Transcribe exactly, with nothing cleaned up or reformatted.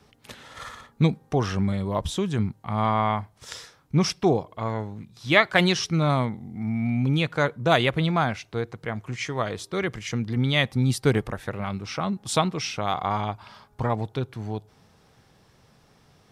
Ну, позже мы его обсудим. А, ну что, я, конечно, мне... Да, я понимаю, что это прям ключевая история, причем для меня это не история про Фернандо Сантуша, а про вот эту вот